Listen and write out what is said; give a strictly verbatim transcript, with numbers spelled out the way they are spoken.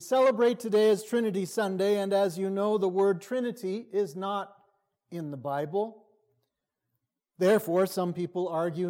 Celebrate today as Trinity Sunday, and as you know, the word Trinity is not in the Bible. Therefore, some people argue